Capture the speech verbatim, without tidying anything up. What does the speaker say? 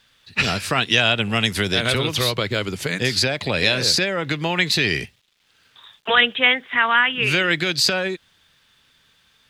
you know, front yard and running through their and tulips. And throw it back over the fence. Exactly. Yeah. Uh, Sarah, good morning to you. Morning, gents. How are you? Very good. So,